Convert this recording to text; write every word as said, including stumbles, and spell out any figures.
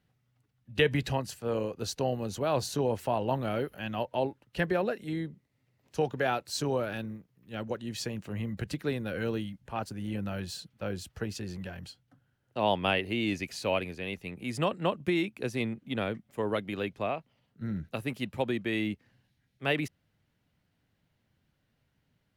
debutants for the Storm as well, Sua Fa'alogo. And I'll, I'll Kempy, I'll let you talk about Sua and you know what you've seen from him, particularly in the early parts of the year in those those preseason games. Oh, mate, he is exciting as anything. He's not not big, as in, you know, for a rugby league player. Mm. I think he'd probably be maybe